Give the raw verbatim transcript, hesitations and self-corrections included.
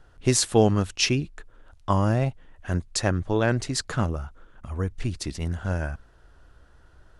His form of cheek, eye, and temple, and his colour are repeated in her.